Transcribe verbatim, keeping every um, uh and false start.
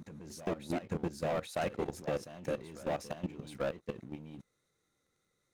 the bizarre, the, the bizarre cycles that, that is Los Angeles, right? That we need